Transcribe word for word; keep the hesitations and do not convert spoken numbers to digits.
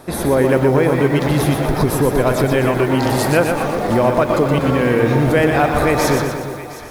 soit élaboré en deux mille dix-huit pour que ce soit opérationnel en deux mille dix-neuf. Il n'y aura pas de commune nouvelle après cette